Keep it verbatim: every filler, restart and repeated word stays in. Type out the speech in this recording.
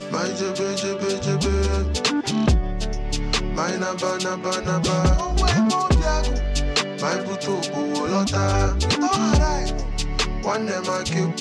My jebe jebe jebe. My naba naba naba. My puto go lota. One dem I keep